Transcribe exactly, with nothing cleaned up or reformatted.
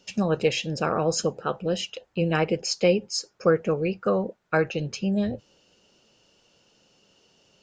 International editions are also published: United States, Puerto Rico, Argentina,